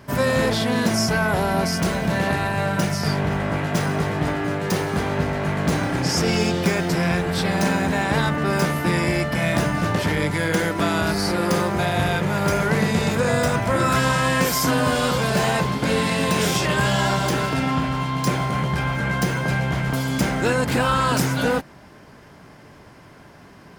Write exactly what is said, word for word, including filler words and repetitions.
Efficient sustenance. Seek attention, empathy can trigger muscle memory. The price of admission. The cost of